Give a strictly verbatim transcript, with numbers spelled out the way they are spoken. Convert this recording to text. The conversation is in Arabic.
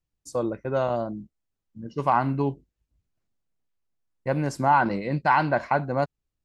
ولا كده نشوف عنده. يا ابني اسمعني، انت عندك حد مثلا